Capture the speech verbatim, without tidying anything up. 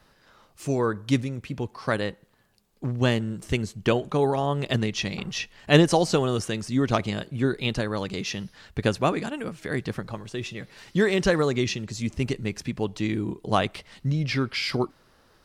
for giving people credit when things don't go wrong and they change. And it's also one of those things you were talking about, you're anti-relegation because, wow, we got into a very different conversation here. You're anti-relegation because you think it makes people do like knee-jerk short